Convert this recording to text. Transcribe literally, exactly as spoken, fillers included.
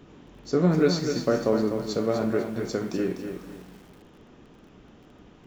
seven hundred sixty five thousand seven hundred and seventy eight